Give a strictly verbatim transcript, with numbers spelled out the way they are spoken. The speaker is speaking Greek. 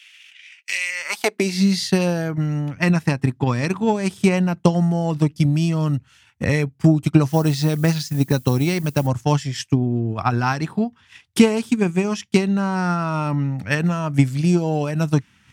Έχει επίσης ένα θεατρικό έργο, έχει ένα τόμο δοκιμίων που κυκλοφόρησε μέσα στη δικτατορία, οι μεταμορφώσεις του Αλάριχου, και έχει βεβαίως και ένα, ένα βιβλίο, ένα δοκιμίο